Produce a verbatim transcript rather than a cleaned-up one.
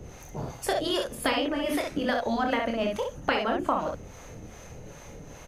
So ఈ side wise ఇలా overlapping అయితే పై బాండ్ ఫామ్ అవుతుంది.